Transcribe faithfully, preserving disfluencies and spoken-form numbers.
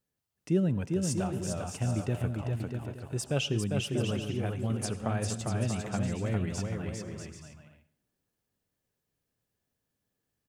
Dealing with this stuff, though, can be difficult, especially when you feel like you've had one surprise too many come your way recently.